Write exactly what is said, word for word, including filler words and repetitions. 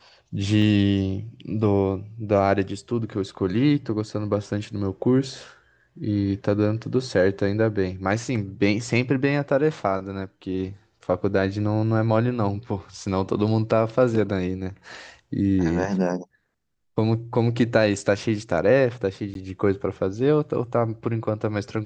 de, do, da área de estudo que eu escolhi, tô gostando bastante do meu curso e tá dando tudo certo, ainda bem. Mas sim, bem, sempre bem atarefado, né? Porque faculdade não, não é mole não, pô. Senão todo mundo tava fazendo aí, né? É E verdade. como, como que tá isso? Tá cheio de tarefa, tá cheio de de coisa pra fazer ou, tá- ou tá, por enquanto, tá mais tranquilo?